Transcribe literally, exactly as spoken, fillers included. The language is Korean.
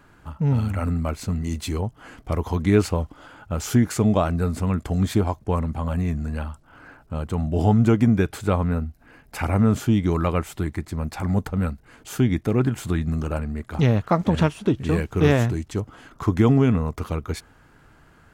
음. 라는 말씀이지요. 바로 거기에서 수익성과 안전성을 동시에 확보하는 방안이 있느냐. 좀 모험적인 데 투자하면 잘하면 수익이 올라갈 수도 있겠지만 잘못하면 수익이 떨어질 수도 있는 것 아닙니까? 예, 깡통 찰 수도 있죠. 예, 그럴 예. 수도 있죠. 그 경우에는 어떻게 할 것인가.